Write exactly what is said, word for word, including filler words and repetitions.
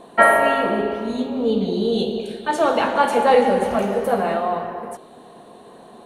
에스이오비님이 하셨는데 아까 제자리에서 연습하기로 했잖아요.